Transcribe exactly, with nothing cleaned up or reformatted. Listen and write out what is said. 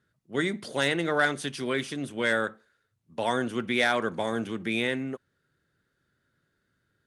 Were you planning around situations where Barnes would be out or Barnes would be in?